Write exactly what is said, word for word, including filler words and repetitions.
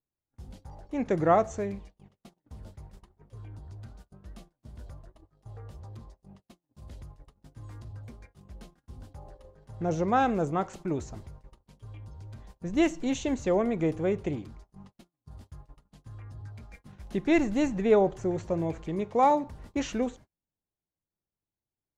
интеграцией, нажимаем на знак с плюсом. Здесь ищем Xiaomi Gateway три. Теперь здесь две опции установки: Mi Cloud и шлюз.